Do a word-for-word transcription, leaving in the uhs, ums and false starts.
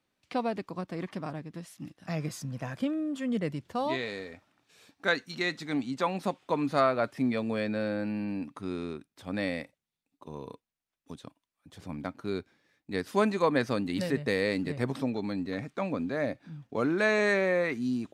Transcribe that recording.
지켜봐야 될 것 같다 이렇게 말하기도 했습니다. 알겠습니다. 김준일 에디터. 예. 그러니까 이게 지금 이정섭 검사 같은 경우에는 그 전에 그 뭐죠? 죄송합니다. 그 이제 수원지검에서 이제 있을 네네. 때 이제 네. 대북 송금을 이제 했던 건데 음. 원래 이